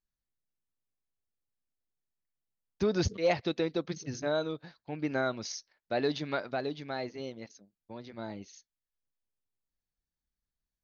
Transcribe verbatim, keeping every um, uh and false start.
Tudo certo, eu também tô precisando. Combinamos. Valeu, dema valeu demais, hein, Emerson. Bom demais.